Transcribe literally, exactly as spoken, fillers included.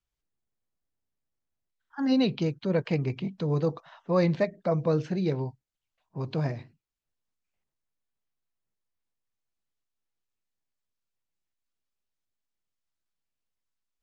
हाँ नहीं नहीं, केक तो रखेंगे, केक तो वो तो, वो इनफैक्ट कंपलसरी है वो वो तो है।